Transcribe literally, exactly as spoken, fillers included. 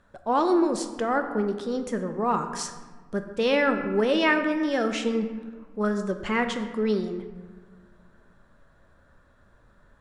almost dark when you came to the rocks, but there, way out in the ocean, was the patch of green.